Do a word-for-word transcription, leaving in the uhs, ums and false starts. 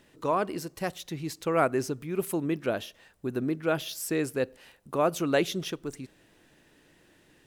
God is attached to his Torah. There's a beautiful midrash where the midrash says that God's relationship with his